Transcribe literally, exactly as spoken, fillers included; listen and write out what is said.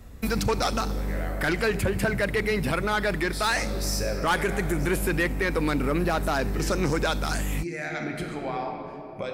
होता था। कल कल छल छल करके कहीं झरना अगर गिरता है, प्राकृतिक दृश्य देखते हैं तो मन रम जाता है, प्रसन्न हो जाता है।